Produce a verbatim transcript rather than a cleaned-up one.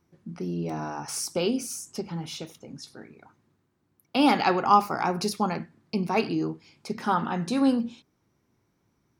the uh, space to kind of shift things for you. And I would offer, I would just want to invite you to come. I'm doing